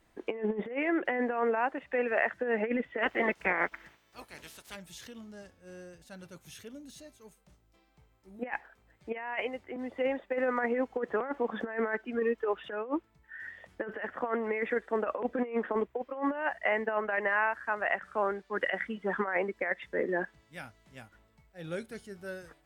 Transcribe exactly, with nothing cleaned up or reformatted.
in het museum en dan later spelen we echt een hele set in de kerk. Oké, okay, dus dat zijn verschillende, uh, zijn dat ook verschillende sets? Of? Ja, ja in, het, in het museum spelen we maar heel kort hoor, volgens mij maar tien minuten of zo. Dat is echt gewoon meer een soort van de opening van de popronde. En dan daarna gaan we echt gewoon voor de echi zeg maar in de kerk spelen. Ja, ja. Hey, leuk dat je de,